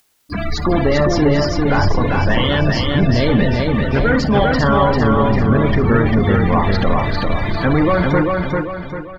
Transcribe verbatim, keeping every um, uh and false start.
School dances, basketball bands, you name it. Name it. In a very small town, we're a miniature version of being rock stars. And we run for